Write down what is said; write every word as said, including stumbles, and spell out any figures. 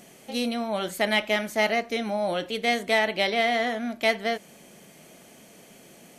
Nyúlsz, nekem szerető múlt, idesz gergelyen, kedves